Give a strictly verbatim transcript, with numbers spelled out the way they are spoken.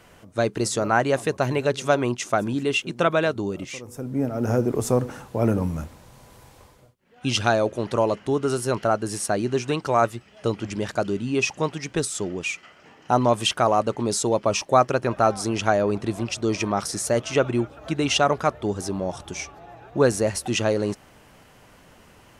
vai pressionar e afetar negativamente famílias e trabalhadores. Israel controla todas as entradas e saídas do enclave, tanto de mercadorias quanto de pessoas. A nova escalada começou após quatro atentados em Israel entre vinte e dois de março e sete de abril, que deixaram quatorze mortos. O exército israelense